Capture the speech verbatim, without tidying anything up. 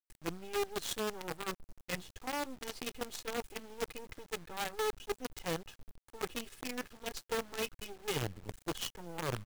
The meal was soon over, and Tom busied himself in looking through the guy ropes of the tent, for he feared lest there might be wind with the storm.